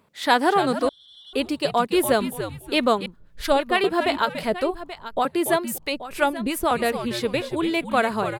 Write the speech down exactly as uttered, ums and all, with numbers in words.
সাধারণত এটিকে অটিজম এবং সরকারিভাবে আখ্যাত অটিজম স্পেকট্রাম ডিসঅর্ডার হিসেবে উল্লেখ করা হয়।